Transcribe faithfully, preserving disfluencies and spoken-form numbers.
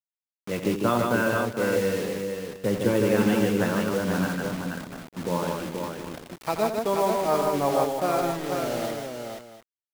Ya quizás che che cioè legame in boy boy. Adesso una volta